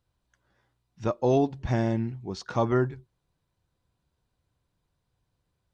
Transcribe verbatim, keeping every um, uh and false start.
The old pan was covered.